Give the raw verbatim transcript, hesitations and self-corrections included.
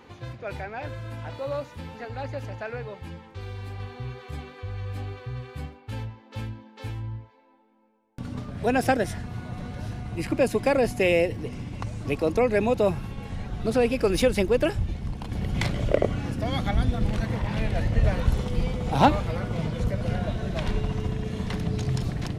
al canal. A todos, muchas gracias, hasta luego. Buenas tardes. Disculpe, su carro este de, de control remoto, ¿no sabe en qué condición se encuentra? Estaba jalando, no sé qué ponerle las pilas. Ajá. Estaba jalando, no sé qué ponerle las pilas.